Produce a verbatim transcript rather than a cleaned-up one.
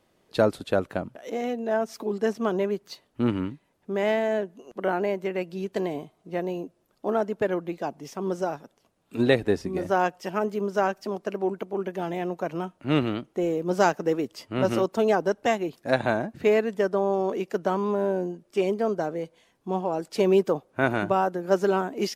ਚਾਲ ਸੌ ਚਾਲ ਕੰਮ ਇਹ ਨਾ ਸਕੂਲ ਦੇ ਜ਼ਮਾਨੇ ਵਿੱਚ ਮੈਂ ਪੁਰਾਣੇ ਜਿਹੜੇ ਗੀਤ ਨੇ ਯਾਨੀ ਉਹਨਾਂ ਦੀ ਪੈਰੋਡੀ ਕਰਦੀ ਸਾਂ, ਮਜ਼ਾਕ ਲਿਖਦੇ ਸੀ ਮਜ਼ਾਕ ਚ। ਹਾਂਜੀ, ਮਜ਼ਾਕ ਚ ਮਤਲਬ ਉਲਟ ਪੁਲਟ ਗਾਣਿਆਂ ਨੂੰ ਕਰਨਾ ਤੇ ਮਜ਼ਾਕ ਦੇ ਵਿੱਚ, ਬਸ ਉੱਥੋਂ ਹੀ ਆਦਤ ਪੈ ਗਈ। ਫਿਰ ਜਦੋਂ ਇੱਕਦਮ ਚੇਂਜ ਹੁੰਦਾ ਵੇ ਮਾਹੌਲ, ਛੇਵੀਂ ਤੋਂ ਬਾਅਦ ਗਜ਼ਲਾਂ, ਇਸ਼ਕ